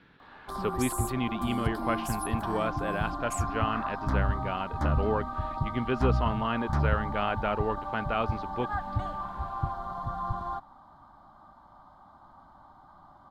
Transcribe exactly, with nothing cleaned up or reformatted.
So please continue to email your questions into us at ask pastor john at desiring god dot org. You can visit us online at desiring god dot org to find thousands of books